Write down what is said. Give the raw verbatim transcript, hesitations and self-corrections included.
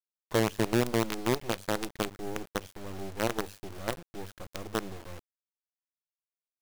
consiguiendo inhibir las hábitos u personalidad de su lar y escapar del lugar.